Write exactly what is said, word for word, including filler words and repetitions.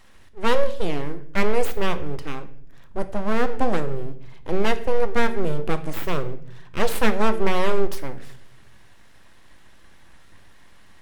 Then here, on this mountain top, with the world below me, and nothing above me but the sun, I shall love my own turf.